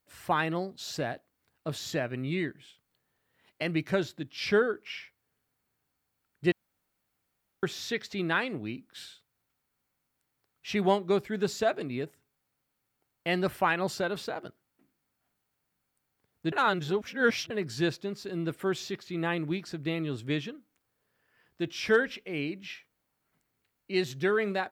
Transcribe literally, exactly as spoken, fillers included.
final set of seven years. And because the church did for sixty-nine weeks, she won't go through the seventieth and the final set of seven. The church in existence in the first sixty-nine weeks of Daniel's vision. The church age is during that